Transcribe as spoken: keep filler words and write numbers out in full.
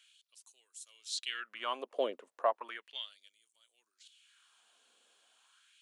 Of course, I was scared beyond the point of properly applying any of my orders.